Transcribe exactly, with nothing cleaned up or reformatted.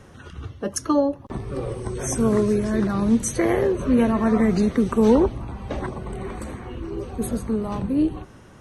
Let's go. So we are downstairs. We are all ready to go. This is the lobby.